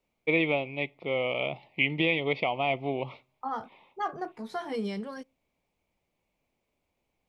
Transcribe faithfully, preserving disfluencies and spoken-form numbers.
格里本那个云边有个小卖部。啊，那那不算很严重的。